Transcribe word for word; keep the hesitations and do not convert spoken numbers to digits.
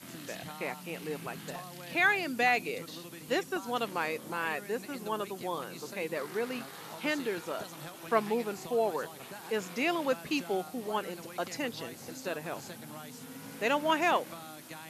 Okay, I can't live like that. Carrying baggage. This is one of my, my, this is one of the ones, okay, that really hinders us from moving forward, is dealing with people who want attention instead of help. They don't want help.